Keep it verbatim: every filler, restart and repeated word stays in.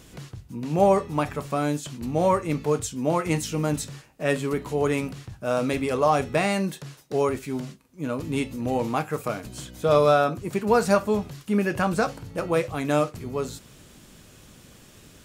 more microphones, more inputs, more instruments as you're recording uh, maybe a live band, or if you you know need more microphones. So um, if it was helpful, give me the thumbs up. That way I know it was